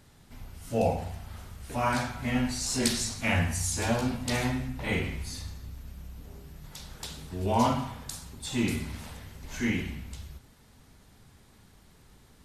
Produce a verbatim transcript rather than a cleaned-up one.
four, five, and six, and seven, and eight. One, two, three,